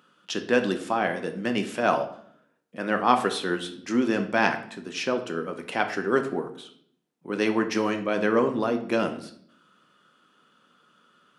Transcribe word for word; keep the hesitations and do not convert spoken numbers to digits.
such a deadly fire that many fell, and their officers drew them back to the shelter of the captured earthworks, where they were joined by their own light guns.